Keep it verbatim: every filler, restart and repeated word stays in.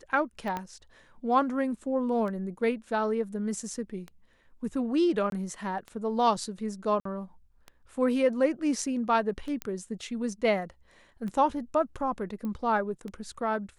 outcast, wandering forlorn in the great valley of the Mississippi, with a weed on his hat for the loss of his Goneril, for he had lately seen by the papers that she was dead, and thought it but proper to comply with the prescribed